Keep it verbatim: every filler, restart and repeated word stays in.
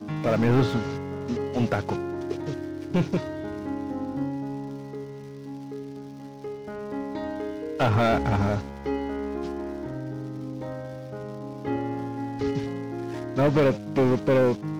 Para mí eso es un taco. Ajá, ajá. No, pero, pero, pero